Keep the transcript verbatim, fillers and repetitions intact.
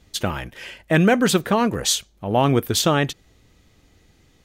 Stein, and members of Congress, along with the scientists